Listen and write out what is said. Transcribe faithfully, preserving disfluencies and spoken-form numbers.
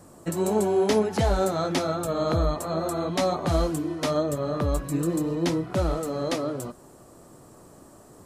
Bu cana ama Allah yukarı.